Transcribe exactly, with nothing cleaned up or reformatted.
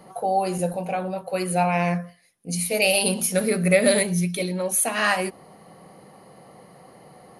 coisa, comprar alguma coisa lá diferente no Rio Grande, que ele não sai.